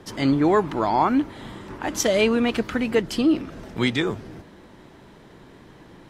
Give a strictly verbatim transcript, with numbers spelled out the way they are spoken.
and you're Braun, I'd say we make a pretty good team. We do.